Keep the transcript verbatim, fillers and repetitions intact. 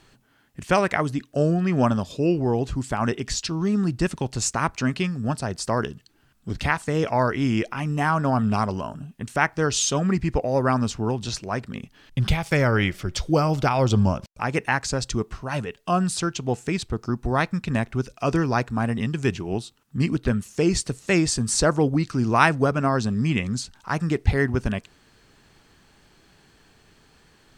It felt like I was the only one in the whole world who found it extremely difficult to stop drinking once I had started. With Cafe R E, I now know I'm not alone. In fact, there are so many people all around this world just like me. In Cafe R E, for twelve dollars a month, I get access to a private, unsearchable Facebook group where I can connect with other like-minded individuals, meet with them face-to-face in several weekly live webinars and meetings. I can get paired with an